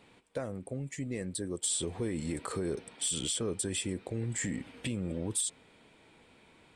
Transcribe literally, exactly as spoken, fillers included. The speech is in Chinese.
但工具链这个词汇也可指涉这些工具，并无此。